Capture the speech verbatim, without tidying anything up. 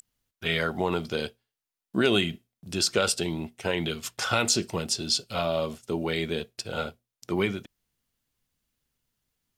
They are one of the really disgusting kind of consequences of the way that uh, the way that